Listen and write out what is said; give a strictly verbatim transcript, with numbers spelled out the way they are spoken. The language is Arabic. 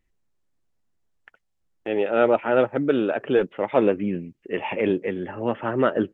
يعني انا بح انا بحب الاكل بصراحه اللذيذ، الح... ال- اللي هو فاهمه